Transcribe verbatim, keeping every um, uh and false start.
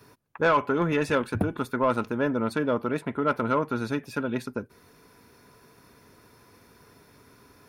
Veoauto juhi esialgsete ütluste kohaselt ei veendunud sõiduauto ristmiku ületamise ohutuses ja sõitis selle lihtsalt ette.